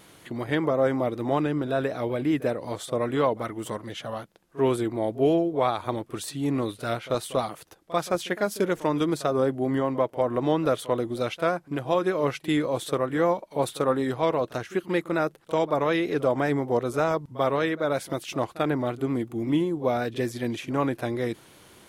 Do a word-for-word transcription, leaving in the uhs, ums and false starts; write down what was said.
که مهم برای مردمان ملل اولی در استرالیا برگزار می شود. روز مابو و همه‌پرسی نوزده شصت و هفت. پس از شکست رفراندوم صدای بومیان به پارلمان در سال گذشته، نهاد آشتی استرالیا استرالیایی ها را تشویق می کند تا برای ادامه مبارزه برای به رسمیت شناختن مردم بومی و جزیره نشینان تنگه